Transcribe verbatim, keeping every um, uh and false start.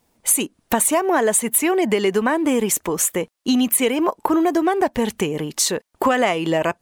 Sì, passiamo alla sezione delle domande e risposte. Inizieremo con una domanda per te, Rich. Qual è il rapporto